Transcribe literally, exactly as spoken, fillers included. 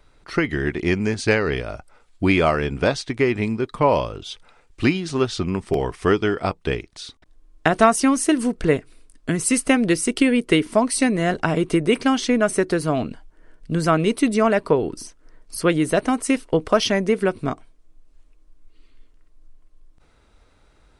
triggered in this area. We are investigating the cause. Please listen for further updates. Attention s'il vous plaît. Un système de sécurité fonctionnel a été déclenché dans cette zone. Nous en étudions la cause. Soyez attentifs aux prochains développements.